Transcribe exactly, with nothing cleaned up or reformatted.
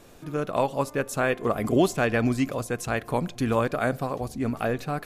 wird auch aus der Zeit, oder ein Großteil der Musik aus der Zeit kommt, die Leute einfach aus ihrem Alltag